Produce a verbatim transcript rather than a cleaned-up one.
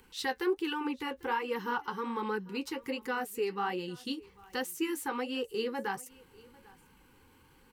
शतं किलोमीटर् प्रायः अहं मम द्विचक्रिका सेवायैः तस्य समये एव दास्यामि।